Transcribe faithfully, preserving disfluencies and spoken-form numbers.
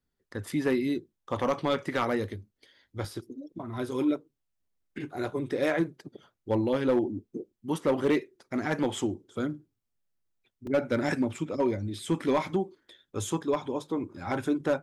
كانت في زي ايه قطرات ميه بتيجي عليا كده. بس في الواقع انا عايز اقول لك، انا كنت قاعد، والله لو بص لو غرقت انا قاعد مبسوط، فاهم؟ بجد انا قاعد مبسوط قوي، يعني الصوت لوحده، الصوت لوحده اصلا، عارف انت،